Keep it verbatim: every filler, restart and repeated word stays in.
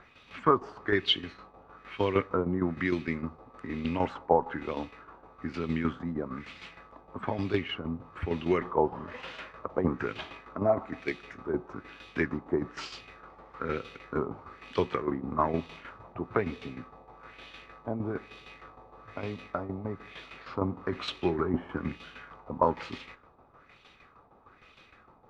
first sketches for a new building in North Portugal is a museum, a foundation for the work of a painter, an architect that dedicates uh, uh, totally now to painting. And uh, I, I make some exploration about